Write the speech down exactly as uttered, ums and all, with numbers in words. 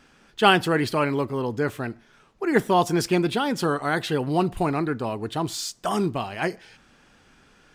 Giants already starting to look a little different. What are your thoughts on this game? The Giants are, are actually a one-point underdog, which I'm stunned by. I